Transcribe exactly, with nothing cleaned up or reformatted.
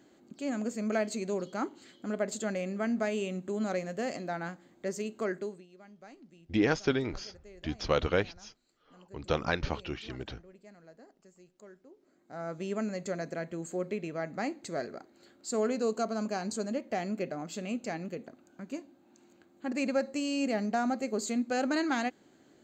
Okay, നമുക്ക് സിമ്പിളായിട്ട് ചെയ്ത് കൊടുക്കാം. നമ്മൾ പഠിച്ചിട്ടുണ്ട് N one by N two എന്ന് പറയുന്നത് എന്താണ്? It is equal to V one by V two. Die erste links, die zweite rechts und dann einfach durch die Mitte. It is equal to V one എന്നിട്ടുണ്ട് എത്ര? To forty divide by twelve. Solve ചെയ്ത് നോക്കുക. അപ്പോൾ നമുക്ക് answer വന്നിട്ട് ten കിട്ടും. Option A ten കിട്ടും. Okay, അടുത്ത ഇരുപത്തി രണ്ടാമത്തെ ക്വസ്റ്റ്യൻ. Permanent magnet